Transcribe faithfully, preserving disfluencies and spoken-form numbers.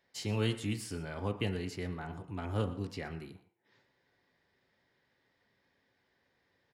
行为举止呢，会变得一些蛮蛮横不讲理。